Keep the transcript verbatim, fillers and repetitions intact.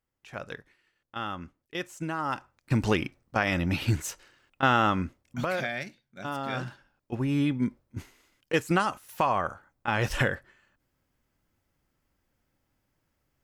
each other. Um, it's not complete by any means. Um, but, okay, that's uh, good. We, it's not far either.